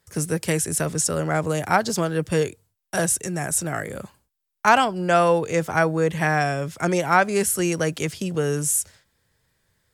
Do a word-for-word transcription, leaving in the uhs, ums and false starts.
because the case itself is still unraveling. I just wanted to put us in that scenario. I don't know if I would have, I mean, obviously, like, if he was